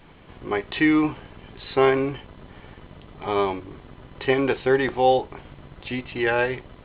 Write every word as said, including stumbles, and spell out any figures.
my two Sun um, ten to thirty volt G T I